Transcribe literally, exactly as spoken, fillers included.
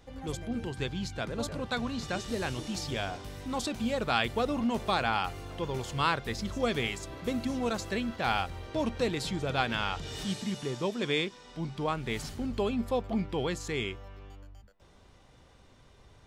Los puntos de vista de los protagonistas de la noticia. No se pierda Ecuador no para, todos los martes y jueves, veintiuna horas treinta, por Teleciudadana y doble u doble u doble u punto andes punto info punto es.